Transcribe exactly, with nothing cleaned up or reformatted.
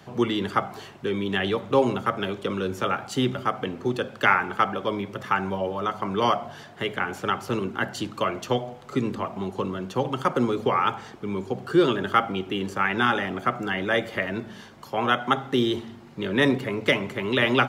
บุรีนะครับโดยมีนายกด้งนะครับนายกจำเริญสละชีพนะครับเป็นผู้จัดการนะครับแล้วก็มีประธานววรคำรอดให้การสนับสนุนอัดฉีดก่อนชกขึ้นถอดมงคลวันชกนะครับเป็นมวยขวาเป็นมวยครบเครื่องเลยนะครับมีตีนซ้ายหน้าแรงนะครับในไล่แขนของรัดมัดตีเหนียวแน่นแข็งแกร่งแข็งแรงหลัก